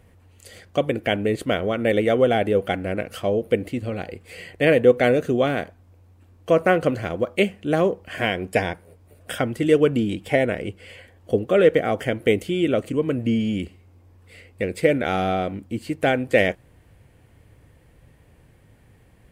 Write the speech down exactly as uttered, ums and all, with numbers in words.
ก็เป็นการเบนช์มาร์กว่าในระยะเวลาเดียวกันนั้นเขาเป็นที่เท่าไหร่ในขณะเดียวกันก็คือว่าก็ตั้งคำถามว่าเอ๊ะแล้วห่างจากคำที่เรียกว่าดีแค่ไหนผมก็เลยไปเอาแคมเปญที่เราคิดว่ามันดีอย่างเช่นอิชิตันแจก